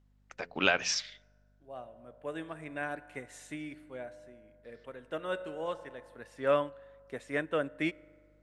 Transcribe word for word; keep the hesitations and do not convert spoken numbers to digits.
espectaculares. Wow, me puedo imaginar que sí fue así. Eh, por el tono de tu voz y la expresión que siento en ti,